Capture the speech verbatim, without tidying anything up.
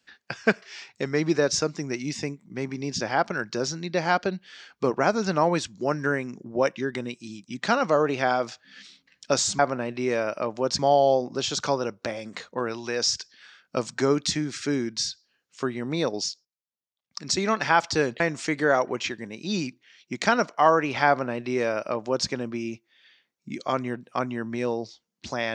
And maybe that's something that you think maybe needs to happen or doesn't need to happen. But rather than always wondering what you're going to eat, you kind of already have a have an idea of what's small, let's just call it a bank or a list of go-to foods for your meals. And so you don't have to try and figure out what you're going to eat. You kind of already have an idea of what's going to be on your on your meal plan.